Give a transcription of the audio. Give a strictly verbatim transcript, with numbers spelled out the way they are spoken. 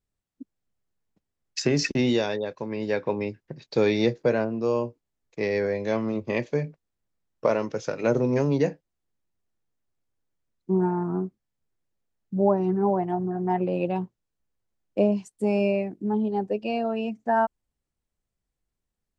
Sí, sí, ya, ya comí, ya comí. Estoy esperando que venga mi jefe para empezar la reunión y ya. Ah, bueno, bueno, me, me alegra. Este, imagínate que hoy estaba